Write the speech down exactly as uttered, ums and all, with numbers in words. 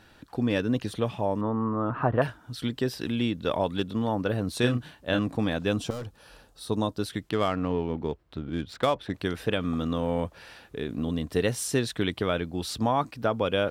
komedien ikke skulle ha noen herre. Det skulle ikke lyde, adlyde noen andre hensyn enn komedien selv. Sånn at det skulle ikke være noe godt budskap, skulle ikke fremme noe, noen interesser, skulle ikke være god smak. Det er bare